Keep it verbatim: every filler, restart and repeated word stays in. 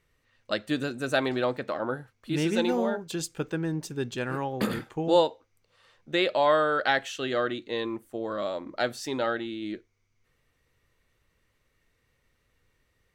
Like, do th- does that mean we don't get the armor pieces Maybe anymore? Maybe just put them into the general loot pool. Well, they are actually already in for. Um, I've seen already.